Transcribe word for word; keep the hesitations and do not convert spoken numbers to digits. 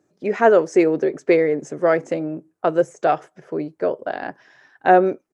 You had obviously all the experience of writing other stuff before you got there. Um,